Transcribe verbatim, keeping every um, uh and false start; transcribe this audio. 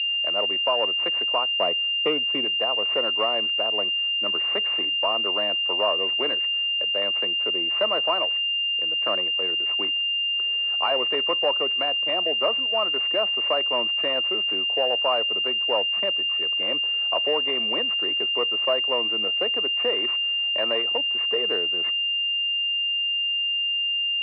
And that'll be followed at six o'clock by third-seeded Dallas Center Grimes battling number six seed Bondurant Farrar. Those winners advancing to the semifinals in the tourney later this week. Iowa State football coach Matt Campbell doesn't want to discuss the Cyclones' chances to qualify for the Big twelve championship game. A four-game win streak has put the Cyclones in the thick of the chase, and they hope to stay there this